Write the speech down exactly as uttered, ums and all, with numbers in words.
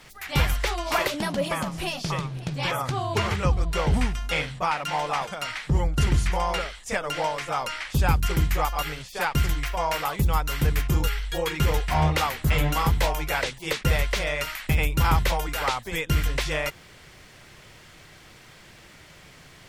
That's cool. Right number, here's a pin. That's cool. Who you know could go and bottom all out. Room too small, tear the walls out. Shop till we drop, I mean shop till we fall out. You know I know limit do, forty go all out. Ain't my fault, we gotta get that cash. Ain't my fault, we ride Bentleys and Jack.